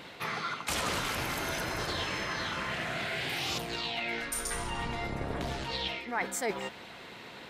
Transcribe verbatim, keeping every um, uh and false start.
Right, so